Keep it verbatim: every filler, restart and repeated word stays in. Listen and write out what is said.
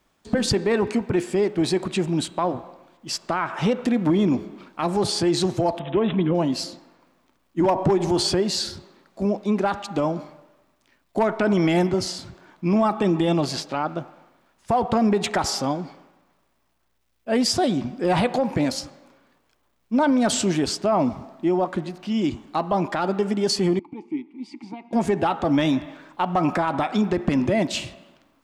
perceberam que o prefeito, o executivo municipal, está retribuindo a vocês o voto de dois milhões e o apoio de vocês com ingratidão, cortando emendas, não atendendo as estradas, faltando medicação. É isso aí, é a recompensa. Na minha sugestão, eu acredito que a bancada deveria se reunir com o prefeito. E se quiser convidar também a bancada independente,